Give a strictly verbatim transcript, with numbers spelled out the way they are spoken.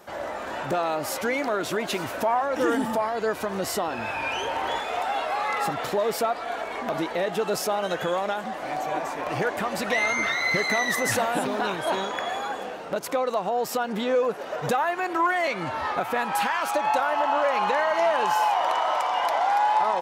The streamer is reaching farther and farther from the sun. Some close-up of the edge of the sun on the corona. Fantastic. Here comes again. Here comes the sun. Let's go to the whole sun view. Diamond ring, a fantastic diamond ring. There it is.